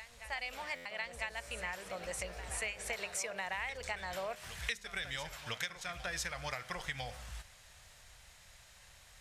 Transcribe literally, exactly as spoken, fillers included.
Estaremos en la gran gala final donde se, se seleccionará el ganador. Este premio lo que resalta es el amor al prójimo.